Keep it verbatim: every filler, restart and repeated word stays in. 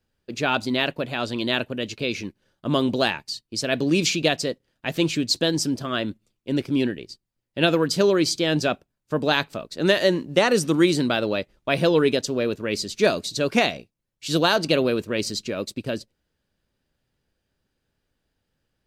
jobs, inadequate housing, inadequate education among blacks. He said, I believe she gets it. I think she would spend some time in the communities. In other words, Hillary stands up for black folks. And that, and that is the reason, by the way, why Hillary gets away with racist jokes. It's okay. She's allowed to get away with racist jokes because